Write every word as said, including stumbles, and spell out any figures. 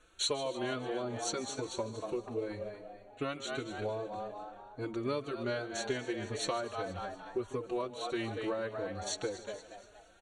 saw a man lying senseless on the footway, drenched in blood, and another man standing beside him with a blood-stained rag on a stick.